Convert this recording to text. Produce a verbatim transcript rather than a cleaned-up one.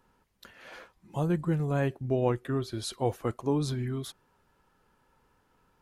Maligram Lake boat cruises offer close views.